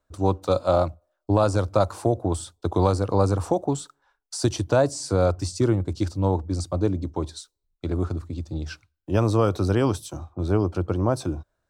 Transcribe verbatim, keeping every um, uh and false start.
Вот а, лазер-так-фокус, такой лазер, лазер-фокус сочетать с а, тестированием каких-то новых бизнес-моделей, гипотез или выходов в какие-то ниши. Я называю это зрелостью, зрелый предприниматель.